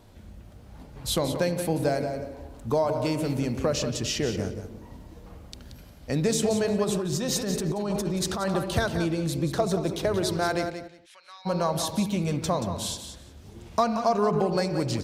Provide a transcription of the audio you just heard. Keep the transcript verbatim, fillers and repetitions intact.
So I'm thankful that God gave him the impression to share that. And this woman was resistant to going to these kind of camp meetings because of the charismatic phenomenon of speaking in tongues, unutterable languages.